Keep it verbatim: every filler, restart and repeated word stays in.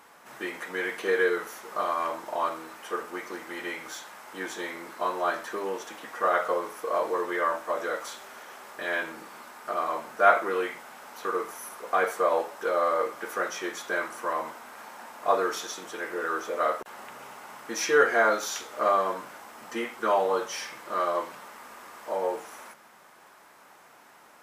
being communicative um, on sort of weekly meetings, using online tools to keep track of uh, where we are in projects, and um, that really sort of, I felt, uh, differentiates them from other systems integrators that I've. Bashir has um, deep knowledge um, of